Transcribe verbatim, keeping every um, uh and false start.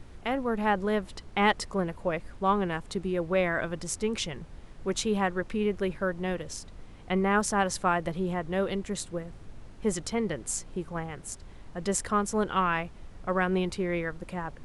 Edward had lived at Glennaquoich long enough to be aware of a distinction which he had repeatedly heard noticed, and now satisfied that he had no interest with his attendants, he glanced a disconsolate eye around the interior of the cabin.